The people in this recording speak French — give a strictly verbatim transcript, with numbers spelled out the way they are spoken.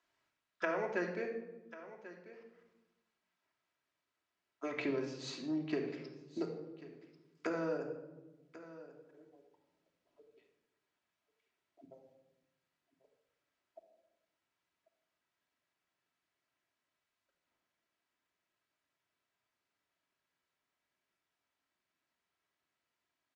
Carrément, t'es hypé? Carrément, t'es hypé? Ok, vas-y, c'est nickel. Non, euh,